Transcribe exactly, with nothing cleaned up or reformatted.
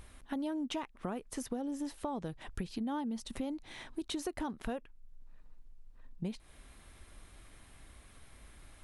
And young Jack writes as well as his father, pretty nigh, Mister Finn, which is a comfort. Miss